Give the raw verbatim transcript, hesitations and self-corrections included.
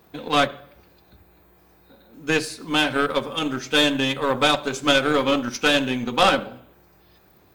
like this matter of understanding, or about this matter of understanding the Bible.